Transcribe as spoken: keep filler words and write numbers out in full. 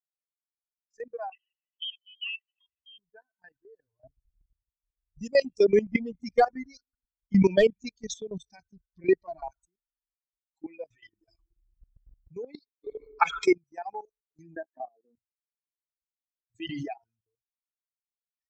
Sembra ah, è vero, eh. Diventano indimenticabili i momenti che sono stati preparati con la veglia. Noi attendiamo il Natale, vegliando.